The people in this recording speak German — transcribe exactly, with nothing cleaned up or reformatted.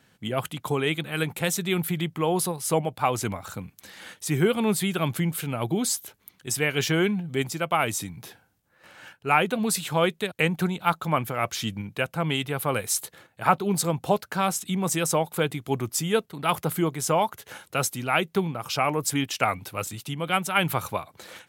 Wie auch die Kollegen Alan Cassidy und Philipp Loser Sommerpause machen. Sie hören uns wieder am fünften August. Es wäre schön, wenn Sie dabei sind. Leider muss ich heute Anthony Ackermann verabschieden, der Tamedia verlässt. Er hat unseren Podcast immer sehr sorgfältig produziert und auch dafür gesorgt, dass die Leitung nach Charlottesville stand, was nicht immer ganz einfach war.